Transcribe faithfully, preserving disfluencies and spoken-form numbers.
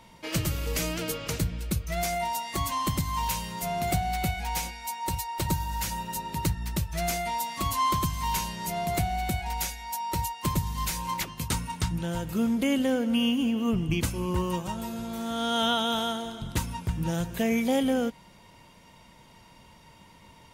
నా గుండెలో నీ ఉండిపోవా నా కళ్ళలో